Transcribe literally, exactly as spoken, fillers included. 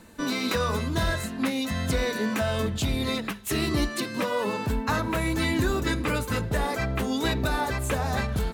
Ее нас метели научили ценить тепло, а мы не любим просто так улыбаться.